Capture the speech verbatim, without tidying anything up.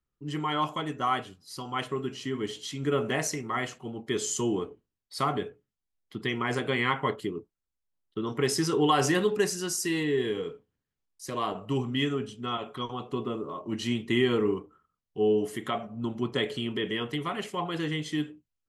de maior qualidade, são mais produtivas, te engrandecem mais como pessoa, sabe? Tu tem mais a ganhar com aquilo. Tu não precisa, o lazer não precisa ser, sei lá, dormir no- na cama todo o dia inteiro ou ficar num botequinho bebendo. Tem várias formas da gente